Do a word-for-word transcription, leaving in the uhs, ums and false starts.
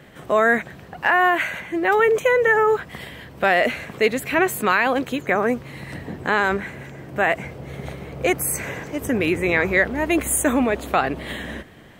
or uh, no Nintendo, but they just kind of smile and keep going. Um, but it's, it's amazing out here. I'm having so much fun.